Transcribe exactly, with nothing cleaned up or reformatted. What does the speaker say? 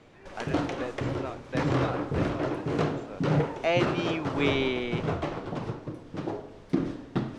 I don't know, that's not, that's not, that's not, that's not. Anyway.